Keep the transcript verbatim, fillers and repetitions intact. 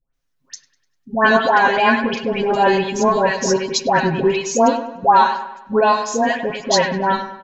Da notare anche il pluralismo verso le città di Bristol, Bath, Gloucester e Sedna.